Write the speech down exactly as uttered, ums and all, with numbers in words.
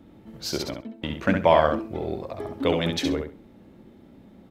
system. The print bar will uh, go into a